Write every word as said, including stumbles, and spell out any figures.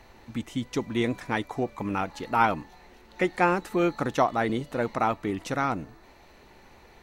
วิธีจบเลี้ยงไงควบกำเนิดเจดามกิจการเพื่อกระเจาะใดนี้เติมปลาเปลือกจราน